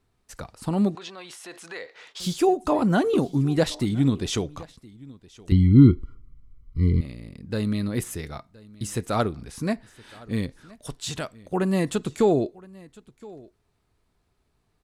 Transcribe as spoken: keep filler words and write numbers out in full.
ですか。その目次の一節で批評家は何を生み出しているのでしょうかっていう、えー、題名のエッセイが一節あるんですね。えー、こちらこれねちょっと今日